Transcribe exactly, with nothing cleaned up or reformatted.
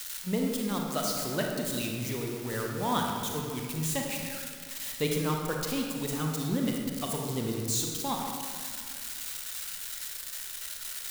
Men cannot thus collectively enjoy rare wines or good confectionery. They cannot partake without limit of a limited supply.